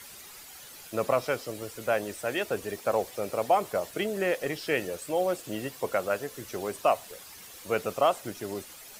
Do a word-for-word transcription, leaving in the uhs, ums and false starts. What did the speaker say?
На прошедшем заседании Совета директоров Центробанка приняли решение снова снизить показатель ключевой ставки. В этот раз ключевую